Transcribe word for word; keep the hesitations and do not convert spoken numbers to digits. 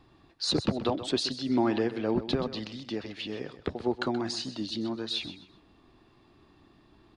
Cependant, ce sédiment élève la hauteur des lits des rivières, provoquant ainsi des inondations.